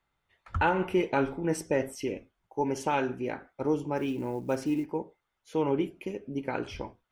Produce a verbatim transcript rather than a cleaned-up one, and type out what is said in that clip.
Anche alcune spezie, come salvia, rosmarino o basilico, sono ricche di calcio.